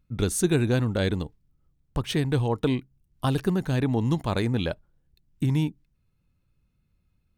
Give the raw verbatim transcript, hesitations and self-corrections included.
Dress കഴുകാനുണ്ടായിരുന്നു, പക്ഷേ എന്റെ hotel അലക്കുന്ന കാര്യം ഒന്നും പറയുന്നില്ല. ഇനി